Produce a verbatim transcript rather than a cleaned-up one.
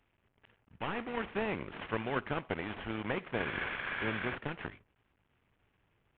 Buy more things from more companies who make things in this country.